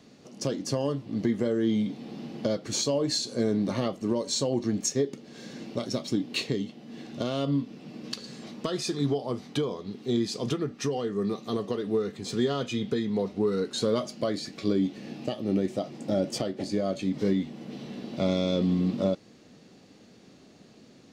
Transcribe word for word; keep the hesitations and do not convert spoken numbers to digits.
Take your time and be very uh, precise and have the right soldering tip. That is absolute key. Um, basically what I've done is I've done a dry run and I've got it working, so the R G B mod works. So that's basically that underneath that uh, tape is the R G B um, uh,